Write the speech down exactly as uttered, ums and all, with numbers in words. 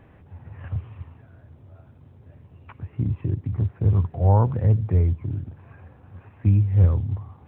He should be considered armed and dangerous. See him.